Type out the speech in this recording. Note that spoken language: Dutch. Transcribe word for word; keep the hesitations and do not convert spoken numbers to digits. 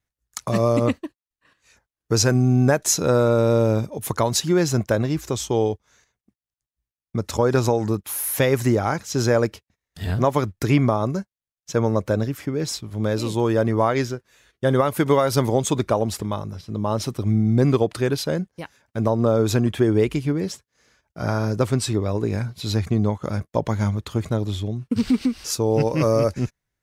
Uh, we zijn net uh, op vakantie geweest in Tenerife. Dat is zo... Met Troy, dat is al het vijfde jaar. Ze is eigenlijk... Ja. Na voor drie maanden zijn we al naar Tenerife geweest. Voor mij is het zo januari... Ze, januari en februari zijn voor ons zo de kalmste maanden. De maanden dat er minder optredens zijn. Ja. En dan, uh, we zijn nu twee weken geweest. Uh, dat vindt ze geweldig. Hè? Ze zegt nu nog, uh, papa, gaan we terug naar de zon. Zo, uh,